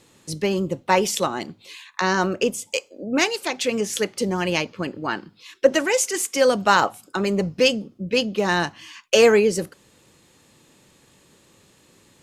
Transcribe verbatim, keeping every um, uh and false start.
as being the baseline. Um, it's it, manufacturing has slipped to ninety-eight point one, but the rest is still above. I mean, the big, big uh, areas of